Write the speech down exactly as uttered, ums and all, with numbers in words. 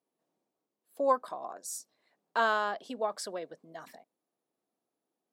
for cause, uh, he walks away with nothing.